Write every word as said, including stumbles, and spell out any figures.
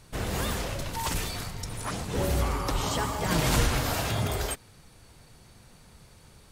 Shut down.